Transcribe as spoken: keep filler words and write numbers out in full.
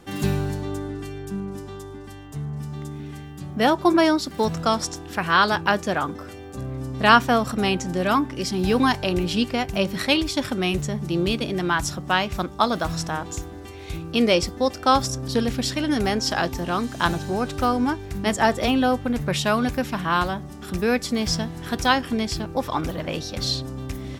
Welkom bij onze podcast Verhalen uit de Rank. Rafael Gemeente De Rank is een jonge, energieke, evangelische gemeente die midden in de maatschappij van alle dag staat. In deze podcast zullen verschillende mensen uit de Rank aan het woord komen met uiteenlopende persoonlijke verhalen, gebeurtenissen, getuigenissen of andere weetjes.